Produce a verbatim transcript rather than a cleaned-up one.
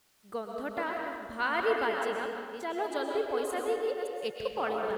ଗନ୍ଧଟା ଭାରି ବାଜିଲା। ଚାଲ ଜଲ୍ଦି ପଇସା ଦେଇକି ଏଠୁ ପଳେଇବା।